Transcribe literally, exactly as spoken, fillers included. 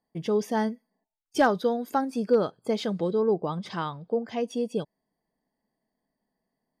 周三，教宗方济各在圣伯多禄广场公开接见。